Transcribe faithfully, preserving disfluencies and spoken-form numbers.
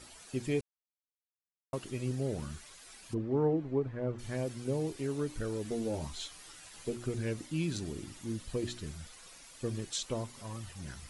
If it out anymore, the world would have had no irreparable loss, but could have easily replaced him from its stock on hand.